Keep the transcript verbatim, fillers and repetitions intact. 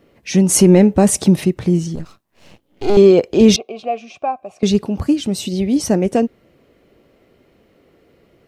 Je ne sais même pas ce qui me fait plaisir. Et, et, je, et je la juge pas parce que j'ai compris, je me suis dit oui, ça m'étonne.